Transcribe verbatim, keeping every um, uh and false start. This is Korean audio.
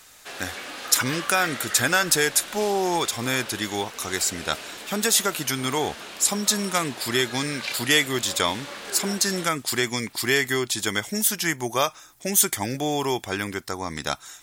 네, 잠깐 그 재난재해특보 전해드리고 가겠습니다. 현재 시각 기준으로 섬진강 구례군 구례교 지점, 섬진강 구례군 구례교 지점에 홍수주의보가 홍수경보로 발령됐다고 합니다.